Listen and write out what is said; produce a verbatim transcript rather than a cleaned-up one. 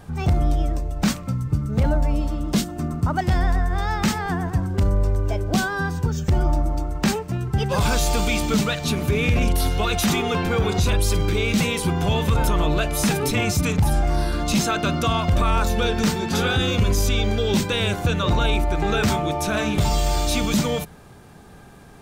Rich and varied, but extremely poor with chips and paydays, with poverty on her lips have tasted. She's had a dark past riddled with crime, and seen more death in her life than living with time. She was no